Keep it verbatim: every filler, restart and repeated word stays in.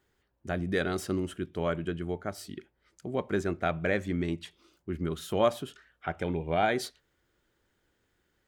da liderança num escritório de advocacia. Eu vou apresentar brevemente os meus sócios. Raquel Novaes,